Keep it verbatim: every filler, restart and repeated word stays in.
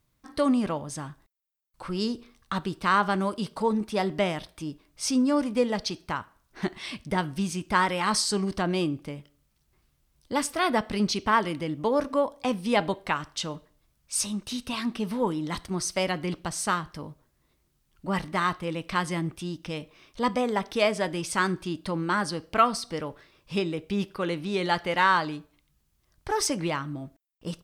Toni rosa. Qui abitavano i conti Alberti, signori della città, da visitare assolutamente. La strada principale del borgo è via Boccaccio. Sentite anche voi l'atmosfera del passato. Guardate le case antiche, la bella chiesa dei santi Tommaso e Prospero e le piccole vie laterali. Proseguiamo e